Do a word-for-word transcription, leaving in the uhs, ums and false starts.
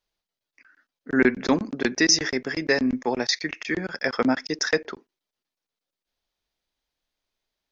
Le don de Désiré Briden pour la sculpture est remarqué très tôt.